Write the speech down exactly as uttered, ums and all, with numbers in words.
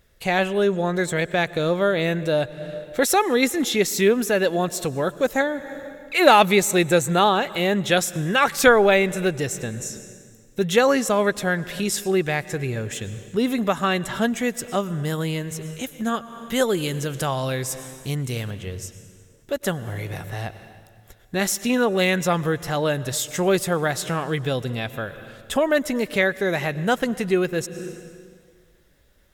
casually wanders right back over, and uh, for some reason she assumes that it wants to work with her. It obviously does not, and just knocks her away into the distance. The jellies all return peacefully back to the ocean, leaving behind hundreds of millions, if not billions of dollars in damages. But don't worry about that. Nastina lands on Brutella and destroys her restaurant rebuilding effort, tormenting a character that had nothing to do with this